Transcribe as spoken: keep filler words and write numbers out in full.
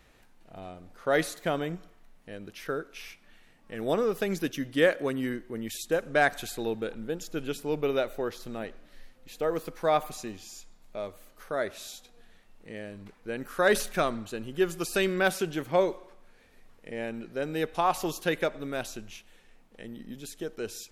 um, Christ coming and the church. And one of the things that you get when you when you step back just a little bit, and Vince did just a little bit of that for us tonight. You start with the prophecies of Christ. And then Christ comes and he gives the same message of hope. And then the apostles take up the message. And you just get this